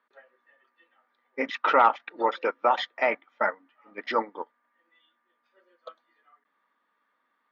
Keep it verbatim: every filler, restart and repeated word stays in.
Its craft was the vast egg found in the jungle.